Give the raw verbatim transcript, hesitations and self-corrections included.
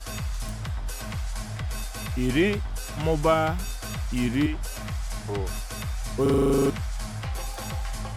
iri mụbaa iri bụ